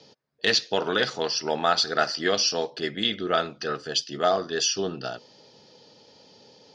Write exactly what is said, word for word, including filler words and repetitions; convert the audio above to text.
Es por lejos lo más gracioso que vi durante el Festival de Sundance.